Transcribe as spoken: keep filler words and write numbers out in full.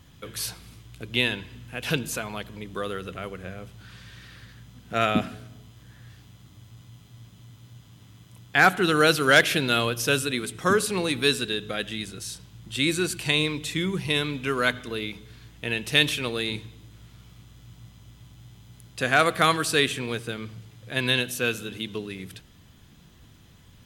jokes. Again, that doesn't sound like any brother that I would have. Uh, after the resurrection, though, it says that he was personally visited by Jesus. Jesus came to him directly and intentionally to have a conversation with him, and then it says that he believed.